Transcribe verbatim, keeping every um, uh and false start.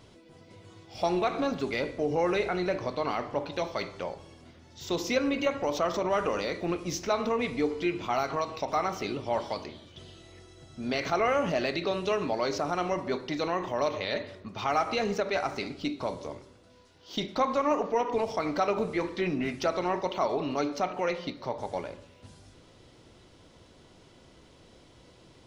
সংবাদমেল যোগে পোহৰলৈ আনিলে ঘটনাৰ প্ৰকৃত সত্য। ছ'চিয়েল মিডিয়াত প্ৰচাৰ চলোৱাৰ দৰে কোনো ইছলামধৰ্মী ব্যক্তিৰ ভাড়াঘৰত থকা নাছিল হৰ্ষদী। মেঘালয়ৰ হেলেডিগঞ্জৰ মলয় চাহা নামৰ ব্যক্তিজনৰ ঘৰতহে ভাড়াতীয়া হিচাপে আছিল শিক্ষকজন। শিক্ষকজনৰ ওপৰত কোনো সংখ্যালঘু ব্যক্তিৰ নিৰ্যাতনৰ কথাও নস্যাৎ কৰে শিক্ষকসকলে।